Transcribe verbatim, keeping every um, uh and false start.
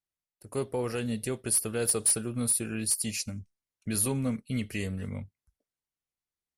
Такое положение дел представляется абсолютно сюрреалистичным, безумным и неприемлемым.